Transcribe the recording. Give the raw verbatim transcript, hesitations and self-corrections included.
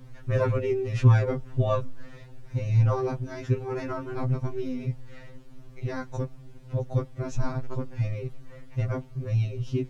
เมลาโทนินที่ช่วยแบบพวกให้นอนหลับง่ายขึ้นพอได้นอนไม่หลับแล้วก็มียากดพวกกดประสาทกดให้ให้แบบไม่คิด